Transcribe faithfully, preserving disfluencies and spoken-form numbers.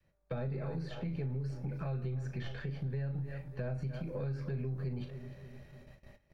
Beide Ausstiege mussten allerdings gestrichen werden, da sich die äußere Luke nicht